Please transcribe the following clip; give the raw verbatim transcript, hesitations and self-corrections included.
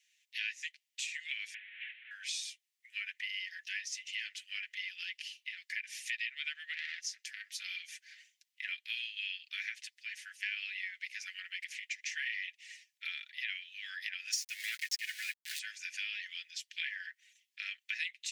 Yeah, I think too often want to be, or dynasty G Ms want to be like, you know, kind of fit in with everybody else in terms of, you know, oh, well, I have to play for value because I want to make a future trade, uh, you know, or, you know, this the market's going to really preserve the value on this player. Um, I think